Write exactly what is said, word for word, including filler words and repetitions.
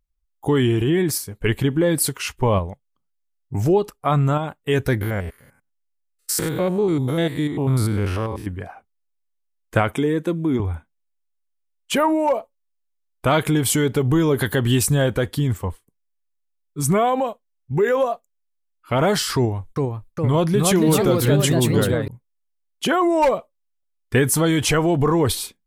кои рельсы прикрепляются к шпалу. Вот она, эта гайка. С каковой гайкой он задержал тебя. Так ли это было? Чего? Так ли все это было, как объясняет Акинфов? Знамо, было. Хорошо. То, то. Ну а для ну, чего ты отвинчил гайку? Чего? Ты свое чего брось.